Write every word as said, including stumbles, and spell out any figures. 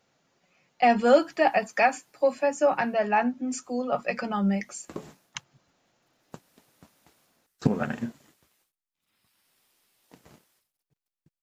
Er wirkte als Gastprofessor an der London School of Economics.